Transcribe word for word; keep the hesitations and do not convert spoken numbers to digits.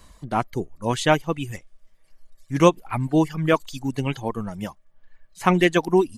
나토, 러시아 협의회, 유럽 안보협력기구 등을 거론하며 상대적으로